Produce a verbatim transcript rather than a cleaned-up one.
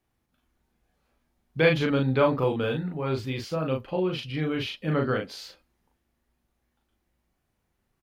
Benjamin Dunkelman was the son of Polish-Jewish immigrants.